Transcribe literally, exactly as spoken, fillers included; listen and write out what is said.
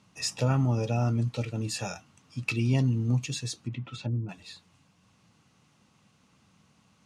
Estaba moderadamente organizada, y creían en muchos espíritus animales.